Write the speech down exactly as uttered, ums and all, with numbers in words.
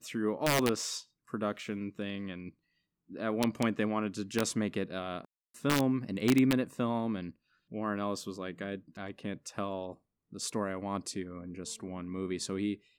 through all this production thing, and at one point they wanted to just make it a film, an eighty minute film, and Warren Ellis was like, I I can't tell the story I want to in just one movie. So he